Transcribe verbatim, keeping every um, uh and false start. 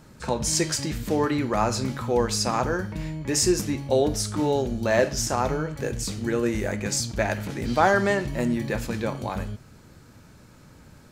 It's called sixty forty rosin core solder. This is the old school lead solder that's really, I guess, bad for the environment, and you definitely don't want it.